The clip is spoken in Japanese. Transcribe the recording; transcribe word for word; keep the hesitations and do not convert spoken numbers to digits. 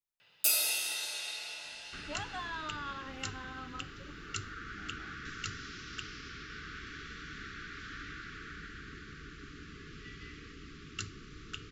やだー、やだー、待って。